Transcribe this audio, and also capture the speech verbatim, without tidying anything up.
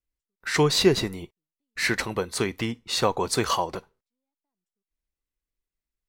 说谢谢你是成本最低、效果最好的。